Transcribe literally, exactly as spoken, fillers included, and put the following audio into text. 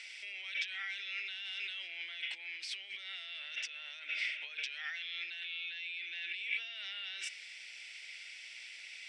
وجعلنا نومكم سباتا وجعلنا الليل لباسا